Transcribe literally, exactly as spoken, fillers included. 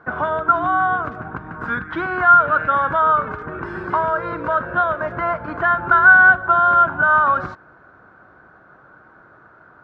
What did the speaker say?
月夜とも追い求めていた幻